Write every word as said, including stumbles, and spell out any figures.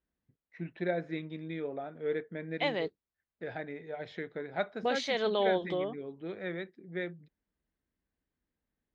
Kültürel zenginliği olan, öğretmenlerin de, Evet. eee, hani, aşağı yukarı hatta sadece Başarılı kültürel oldu. zenginliği olduğu, evet ve